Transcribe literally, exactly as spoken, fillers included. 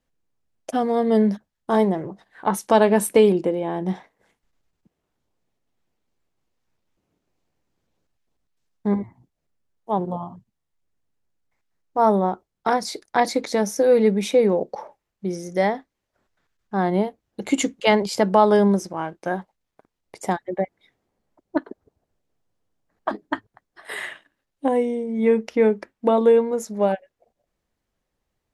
Tamamen aynen. Asparagas değildir yani. Hı, vallahi. Vallahi aç, açıkçası öyle bir şey yok bizde. Hani küçükken işte balığımız vardı. Bir tane de. Ay yok yok balığımız var.